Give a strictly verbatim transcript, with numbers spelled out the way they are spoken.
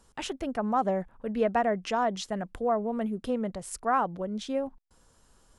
I should think a mother would be a better judge than a poor woman who came into scrub, wouldn't you?"